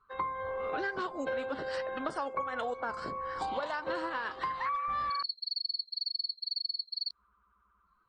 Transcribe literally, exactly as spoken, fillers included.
Wala nga akong klip. Mas ako kumain ng utak. Wala nga.